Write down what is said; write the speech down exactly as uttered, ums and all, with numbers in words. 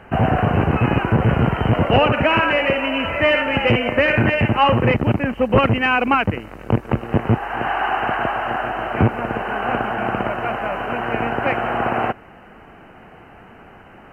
Organele Ministerului de Interne au trecut în subordinea armatei.